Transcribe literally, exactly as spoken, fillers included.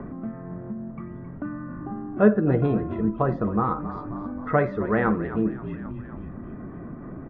Open the hinge and place a marks, trace around the hinge.